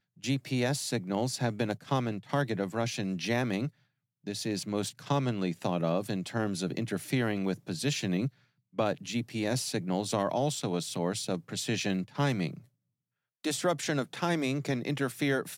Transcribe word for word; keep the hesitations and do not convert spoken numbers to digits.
G P S signals have been a common target of Russian jamming. This is most commonly thought of in terms of interfering with positioning, but G P S signals are also a source of precision timing. Disruption of timing can interfere